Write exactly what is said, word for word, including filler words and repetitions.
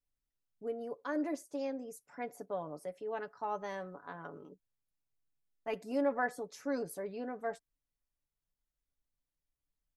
when you understand these principles, if you want to call them um, like universal truths or universal